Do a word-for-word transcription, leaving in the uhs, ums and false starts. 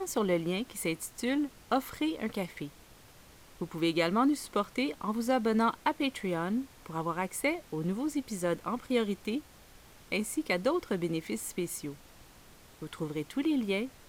sur le lien qui s'intitule « Offrez un café ». Vous pouvez également nous supporter en vous abonnant à Patreon pour avoir accès aux nouveaux épisodes en priorité ainsi qu'à d'autres bénéfices spéciaux. Vous trouverez tous les liens